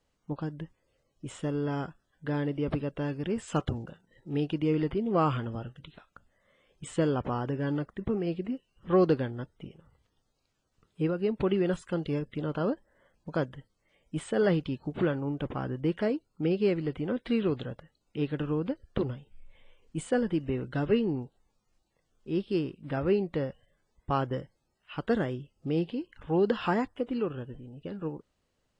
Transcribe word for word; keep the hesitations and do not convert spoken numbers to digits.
මොකද්ද? ඉස්සල්ලා ගානේදී අපි කතා කරේ සතුන් ගන්න. මේකෙදී ඇවිල්ලා තියෙන වාහන වර්ග ටිකක්. ඉස්සල්ලා පාද ගන්නක් තිබ්බ මේකෙදී රෝද ගන්නක් තියෙනවා. ඒ වගේම පොඩි වෙනස්කම් ටිකක් තියෙනවා තව. මොකද්ද? ඉස්සල්ලා හිටියේ කුකුලන් උන්ට පාද දෙකයි මේකේ ඇවිල්ලා තියෙනවා ත්‍රිරෝද රථ. ඒකට රෝද තුනයි. ඉස්සල්ලා තිබ්බේ ගවයින් ඒකේ ගවයින්ට පාද හතරයි මේකේ රෝද හයක් ඇති ලොරි රථ තියෙනවා. කියන්නේ